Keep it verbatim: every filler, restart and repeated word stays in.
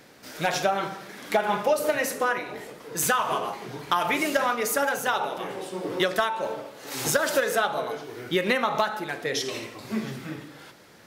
Znači da vam, kad vam postane sparing zabava, a vidim da vam je sada zabava, jel tako? Zašto je zabava? Jer nema batina teške.